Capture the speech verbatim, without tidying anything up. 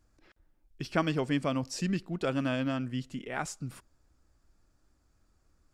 Ich kann mich auf jeden Fall noch ziemlich gut daran erinnern, wie ich die ersten